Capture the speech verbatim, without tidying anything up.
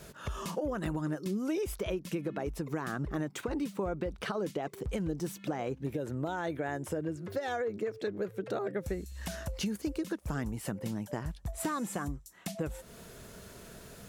Oh, and I want at least eight gigabytes of RAM and a twenty-four bit color depth in the display because my grandson is very gifted with photography. Do you think you could find me something like that? Samsung, the f-